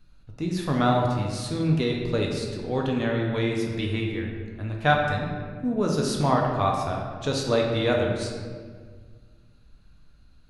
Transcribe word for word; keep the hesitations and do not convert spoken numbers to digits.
But these formalities soon gave place to ordinary ways of behavior, and the captain, who was a smart Cossack, just like the others,